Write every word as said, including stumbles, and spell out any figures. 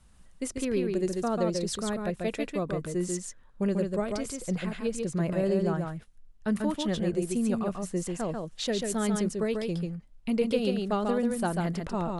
This period with his father is described by Frederick Roberts as one of the brightest and happiest of my early life. Unfortunately, the senior officer's health showed signs of breaking, and again father and son had to part.